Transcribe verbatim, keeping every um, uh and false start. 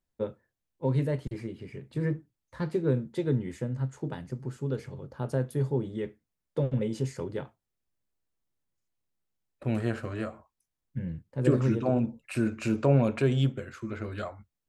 我可以再提示一提示，就是她这个这个女生，她出版这部书的时候，她在最后一页动了一些手脚。动了些手脚，嗯，她在就只最后一页动。动只只动了这一本书的手脚。